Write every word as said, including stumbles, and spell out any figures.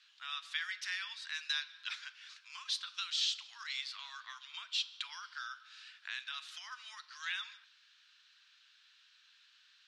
uh, fairy tales, and that most of those stories are, are much darker and uh, far more grim.